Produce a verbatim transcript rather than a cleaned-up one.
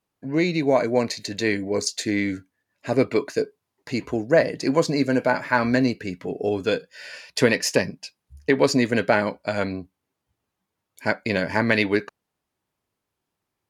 really what I wanted to do was to have a book that people read. It wasn't even about how many people, or that, to an extent, it wasn't even about um, how, you know, how many were